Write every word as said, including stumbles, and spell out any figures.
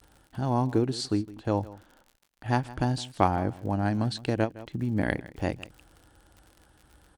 How I'll go to sleep till half past five, when I must get up to be married, Peg."